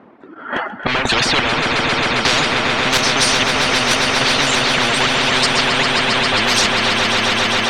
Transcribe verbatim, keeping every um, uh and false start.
Malgré cela, n'associe pas une définition religieuse directement à la musique.